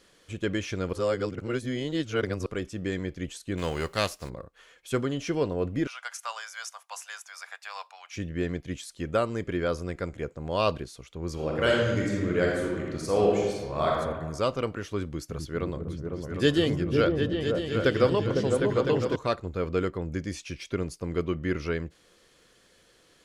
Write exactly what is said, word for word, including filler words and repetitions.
Чуть обещанное возлагал разъединить Джерганза пройти биометрический Know Your Customer. Все бы ничего, но вот биржа, как стало известно впоследствии, захотела получить биометрические данные, привязанные к конкретному адресу, что вызвало крайне негативную реакцию криптосообщества, а акцию организаторам пришлось быстро свернуть. Где деньги, Джет? Ты так давно прошел слух о том, что хакнутая в далеком две тысячи четырнадцатом году биржа